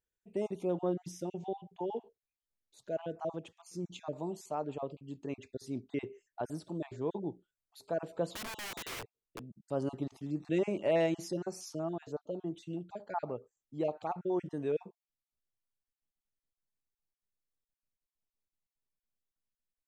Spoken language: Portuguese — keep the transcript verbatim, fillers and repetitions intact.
Ele fez alguma missão, voltou, os caras já tava, tipo assim, tinha avançado já o tempo de trem, tipo assim, porque às vezes como é jogo, os caras ficam só fazendo aquele trilho de trem, é encenação, exatamente, nunca acaba. E acabou, entendeu?